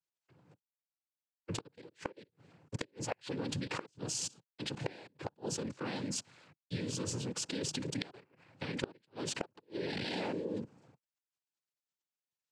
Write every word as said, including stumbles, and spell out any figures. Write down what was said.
Affection, couples and friends use this as an excuse to get together and enjoy each other's company.